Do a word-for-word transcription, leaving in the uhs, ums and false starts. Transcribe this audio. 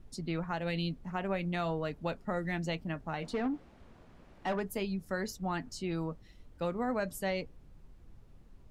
to do? How do I need, how do I know like what programs I can apply to? I would say you first want to go to our website,